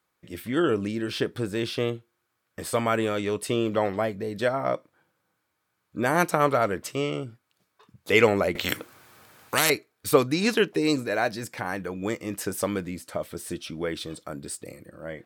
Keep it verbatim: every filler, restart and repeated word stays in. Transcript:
If you're a leadership position and somebody on your team don't like their job, nine times out of ten, they don't like you, right? So these are things that I just kind of went into some of these tougher situations understanding, right?